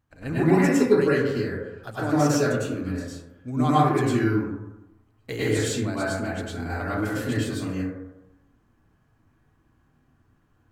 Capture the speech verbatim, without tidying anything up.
And, and we're going to take a break here. I've gone seventeen minutes. We're not, not going to do A F C West matchups in that. I'm going to finish this on the